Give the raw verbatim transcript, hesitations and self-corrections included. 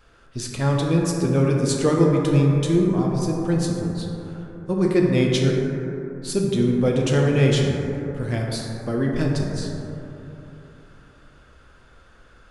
His countenance denoted the struggle between two opposite principles, a wicked nature, subdued by determination, perhaps by repentance.